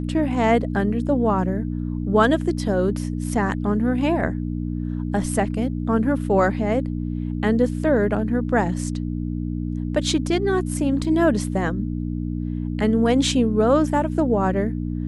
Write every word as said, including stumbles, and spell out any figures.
dipped her head under the water, one of the toads sat on her hair, a second on her forehead, and a third on her breast. But she did not seem to notice them, and when she rose out of the water,